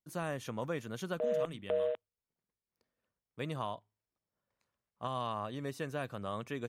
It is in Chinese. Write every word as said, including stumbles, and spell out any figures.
在什么位置呢？是在工厂里边吗？喂，你好。啊，因为现在可能这个